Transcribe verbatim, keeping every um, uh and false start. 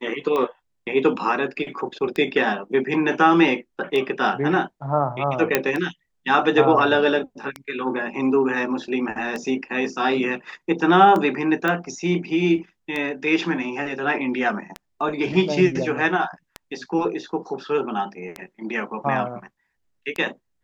यही तो यही तो भारत की खूबसूरती क्या है, विभिन्नता में एक, एकता भी। है ना। हाँ यही तो हाँ कहते हैं ना। यहाँ पे देखो हाँ। अलग अलग धर्म के लोग हैं, हिंदू है, मुस्लिम है, सिख है, ईसाई है। इतना विभिन्नता किसी भी ए, देश में नहीं है जितना इंडिया में है। और यही जितना चीज इंडिया जो में। है ना, इसको इसको खूबसूरत बनाती है इंडिया को अपने आप हाँ में। ठीक है।